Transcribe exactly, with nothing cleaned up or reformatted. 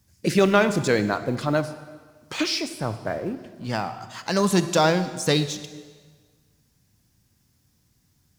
If you're known for doing that, then kind of push yourself, babe. Yeah. And also don't say...